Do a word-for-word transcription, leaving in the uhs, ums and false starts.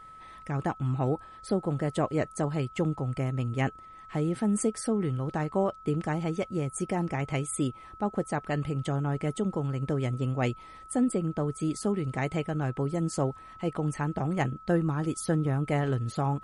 搞得唔好，蘇共嘅昨日就係中共嘅明日。喺分析蘇聯老大哥點解喺一夜之間解體時，包括習近平在內嘅中共領導人認為，真正導致蘇聯解體嘅內部因素係共產黨人對馬列信仰嘅淪喪。